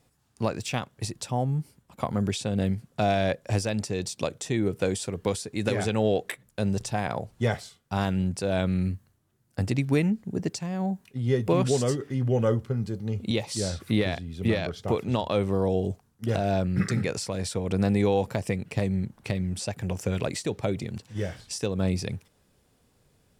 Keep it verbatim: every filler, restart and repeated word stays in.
like the chap, is it Tom? I can't remember his surname. Uh, has entered like two of those sort of buses. There yeah. was an Orc and the Tau. Yes. And um, and did he win with the Tau? Yeah, bust? he won. He won Open, didn't he? Yes. Yeah. Yeah. He's a yeah. But not overall. Yeah. Um, didn't get the Slayer Sword, and then the Orc I think came came second or third. Like still podiumed. Yeah. Still amazing.